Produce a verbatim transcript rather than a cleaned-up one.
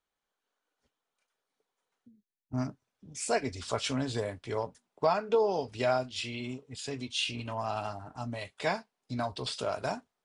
Mm. Sai che ti faccio un esempio? Quando viaggi e sei vicino a, a Mecca in autostrada,